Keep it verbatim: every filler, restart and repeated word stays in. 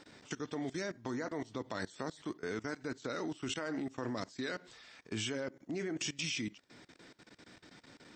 Czego to mówię? Bo jadąc do Państwa w R D C usłyszałem informację, że nie wiem czy dzisiaj